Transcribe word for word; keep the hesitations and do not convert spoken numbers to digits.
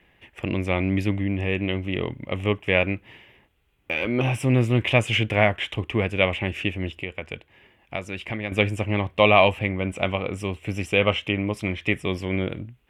von unseren misogynen Helden irgendwie erwürgt werden. Ähm, so eine, so eine klassische Dreiaktstruktur hätte da wahrscheinlich viel für mich gerettet. Also ich kann mich an solchen Sachen ja noch doller aufhängen, wenn es einfach so für sich selber stehen muss und dann steht so, so eine